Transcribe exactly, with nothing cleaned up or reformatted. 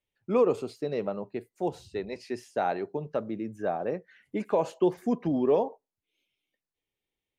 Loro sostenevano che fosse necessario contabilizzare il costo futuro